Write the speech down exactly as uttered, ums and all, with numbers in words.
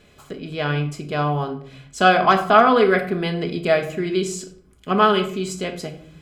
that you're going to go on. So I thoroughly recommend that you go through this. I'm only a few steps